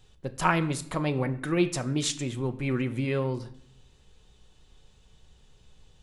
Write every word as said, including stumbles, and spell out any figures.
The time is coming when greater mysteries will be revealed.